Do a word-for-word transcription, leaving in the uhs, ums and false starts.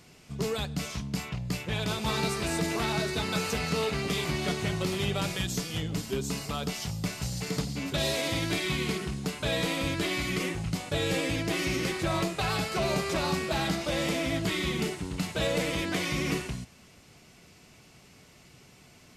wretch. And I'm honestly surprised I'm not tickled pink. I can't believe I miss you this much. Baby, baby, baby, come back, oh come back, baby, baby.